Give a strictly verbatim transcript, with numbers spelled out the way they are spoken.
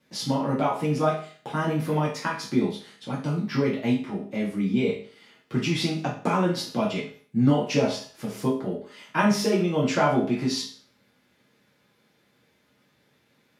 Smarter about things like planning for my tax bills so I don't dread April every year. Producing a balanced budget, not just for football. And saving on travel because